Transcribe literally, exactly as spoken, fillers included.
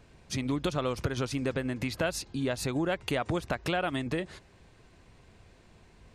indultos a los presos independentistas y asegura que apuesta claramente